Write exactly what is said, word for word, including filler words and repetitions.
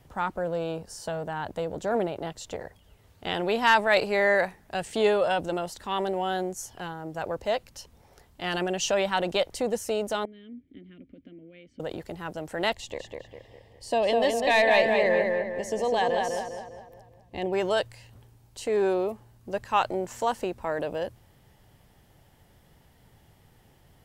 properly so that they will germinate next year. And we have right here a few of the most common ones um, that were picked. And I'm going to show you how to get to the seeds on them and how to put them away so that you can have them for next year. So in so this in guy this right, right here, here, this is a lettuce, lettuce, and we look to the cotton fluffy part of it.